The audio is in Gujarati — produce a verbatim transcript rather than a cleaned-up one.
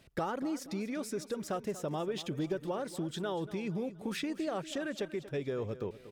કારની સ્ટીરિયો સિસ્ટમ સાથે સમાવિષ્ટ વિગતવાર સૂચનાઓથી હું ખુશીથી આશ્ચર્યચકિત થઈ ગયો હતો.